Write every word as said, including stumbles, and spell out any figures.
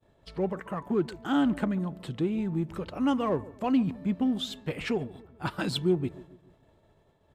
It's Robert Kirkwood, and coming up today we've got another Funny People special, as we'll be